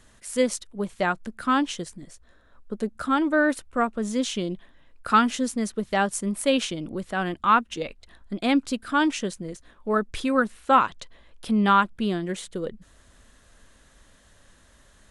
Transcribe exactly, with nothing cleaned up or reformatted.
exist without the consciousness. But the converse proposition, consciousness without sensation, without an object, an empty consciousness, or a pure thought, cannot be understood.